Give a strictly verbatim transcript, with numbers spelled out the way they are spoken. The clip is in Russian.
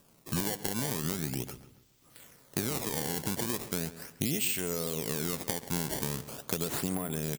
была полно Новый год. И знаете, вот интересная вещь, я столкнулся, когда снимали